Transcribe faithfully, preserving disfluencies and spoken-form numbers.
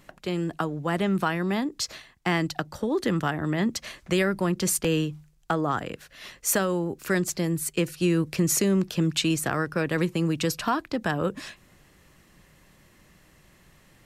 In a wet environment and a cold environment, they are going to stay alive. So, for instance, if you consume kimchi, sauerkraut, everything we just talked about,